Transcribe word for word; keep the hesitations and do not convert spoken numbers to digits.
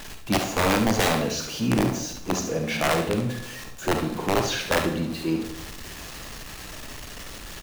Die Form seines Kiels ist entscheidend für die Kursstabilität.